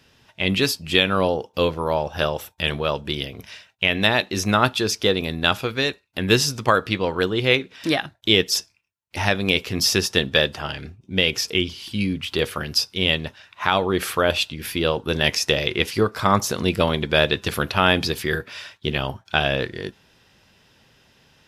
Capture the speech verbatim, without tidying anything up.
and just general overall health and well-being. And that is not just getting enough of it. And this is the part people really hate. Yeah. It's having a consistent bedtime makes a huge difference in how refreshed you feel the next day. If you're constantly going to bed at different times, if you're, you know, uh,